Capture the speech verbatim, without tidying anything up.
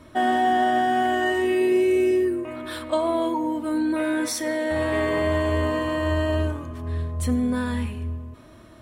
Over myself tonight.